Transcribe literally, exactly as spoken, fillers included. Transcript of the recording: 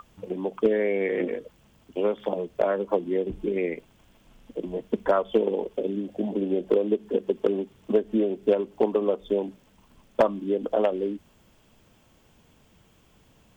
tenemos que resaltar, Javier, que en este caso el incumplimiento del decreto presidencial con relación también a la ley